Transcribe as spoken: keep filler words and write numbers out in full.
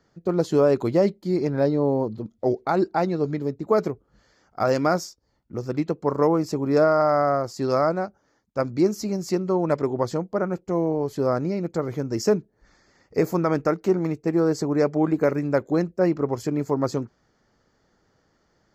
en la ciudad de Coyhaique en el año o al año dos mil veinticuatro. Además, los delitos por robo e inseguridad ciudadana también siguen siendo una preocupación para nuestra ciudadanía y nuestra región de Aysén. Es fundamental que el Ministerio de Seguridad Pública rinda cuentas y proporcione información